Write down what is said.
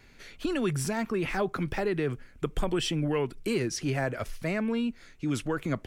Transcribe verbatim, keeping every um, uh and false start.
He knew exactly how competitive the publishing world is. He had a family. He was working a